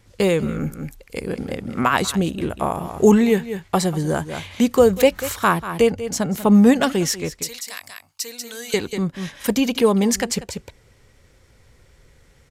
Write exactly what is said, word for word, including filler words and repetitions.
øhm, øh, majsmel og olie osv. Vi er gået væk fra den sådan formynderiske tilgang til nødhjælpen, fordi det gjorde mennesker til